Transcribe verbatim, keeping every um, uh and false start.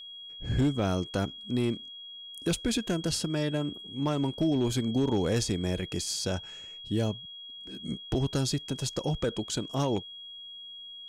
hyvältä, niin jos pysytään tässä meidän maailman kuuluisin guru-esimerkissä ja puhutaan sitten tästä opetuksen alku.